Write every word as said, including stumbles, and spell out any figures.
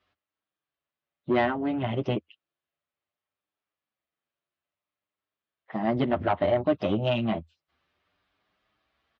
Dạ nguyên ngày đó chị. À, Dinh Độc Lập thì em có chạy ngang này.